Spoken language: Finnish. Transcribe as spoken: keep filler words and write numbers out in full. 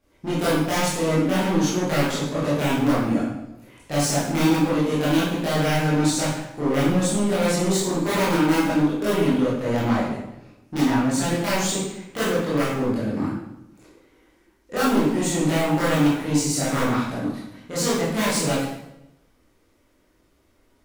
miten päästöjen vähennyslupaukset otetaan huomioon. Tässä maailmanpolitiikan arkipäiväohjelmassa kuulee myös minkälaisen iskun korona on antanut öljyntuottajamaille. Minä olen Sari Taussi, tervetuloa kuuntelemaan. Öljyn kysyntä on koronakriisissä romahtanut ja siitä kärsivät